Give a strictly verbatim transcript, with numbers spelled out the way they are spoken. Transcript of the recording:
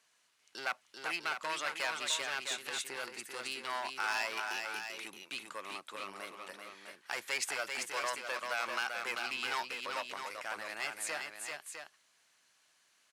La prima cosa che ha avvicinato il Festival di Torino ai più piccolo naturalmente, ai festival tipo Rotterdam, Berlino e poi dopo anche Cannes e Venezia,